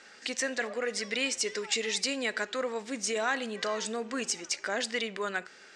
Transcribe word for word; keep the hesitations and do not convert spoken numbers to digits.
Центр в городе Бресте – это учреждение, которого в идеале не должно быть, ведь каждый ребенок